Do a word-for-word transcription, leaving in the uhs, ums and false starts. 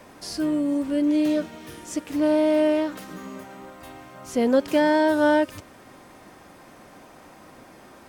Souvenir, c'est clair, c'est notre caractère.